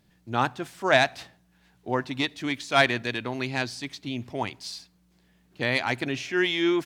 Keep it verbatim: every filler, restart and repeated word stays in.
not to fret or to get too excited that it only has sixteen points. Okay, I can assure you